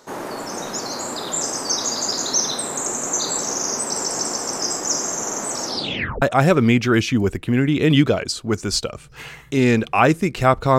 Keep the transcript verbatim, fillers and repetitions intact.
I have a major issue with the community and you guys with this stuff. And I think Capcom